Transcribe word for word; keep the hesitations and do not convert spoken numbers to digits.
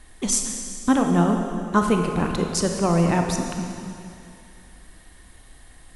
Yes, I don't know. I'll think about it, said Florrie absently.